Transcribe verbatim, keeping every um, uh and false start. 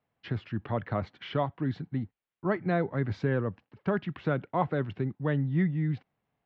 History Podcast shop recently. Right now I have a sale of thirty percent off everything when you use